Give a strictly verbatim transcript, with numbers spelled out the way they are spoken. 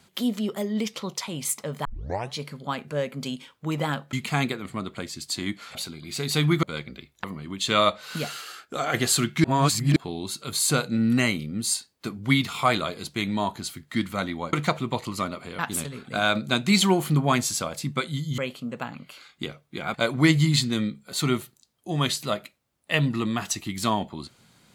give you a little taste of that magic of white Burgundy without... You can get them from other places too, absolutely. So so we've got Burgundy, haven't we, which are, yeah. I guess, sort of good examples of certain names that we'd highlight as being markers for good value wine. I've got a couple of bottles lined up here. Absolutely. You know. um, now, these are all from the Wine Society, but... You, you, Breaking the bank. Yeah, yeah. Uh, we're using them sort of almost like emblematic examples.